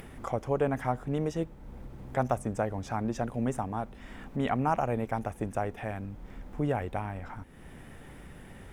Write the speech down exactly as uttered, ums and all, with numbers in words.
ขอโทษด้วยนะคะคือนี่ไม่ใช่การตัดสินใจของฉันดิฉันคงไม่สามารถมีอำนาจอะไรในการตัดสินใจแทนผู้ใหญ่ได้ค่ะ